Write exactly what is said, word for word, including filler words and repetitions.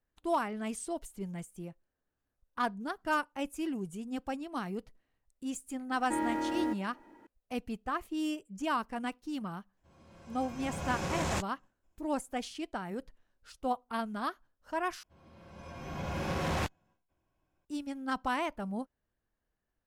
интеллектуальной собственности. Однако эти люди не понимают истинного значения эпитафии диакона Кима, но вместо этого просто считают, что она хорошо. Именно поэтому